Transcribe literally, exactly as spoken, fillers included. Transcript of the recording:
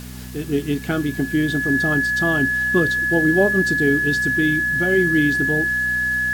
It, it, it can be confusing from time to time, but what we want them to do is to be very reasonable,